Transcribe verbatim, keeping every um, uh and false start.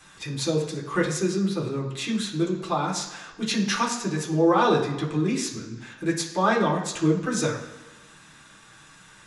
himself to the criticisms of an obtuse middle class which entrusted its morality to policemen and its fine arts to imprisoners.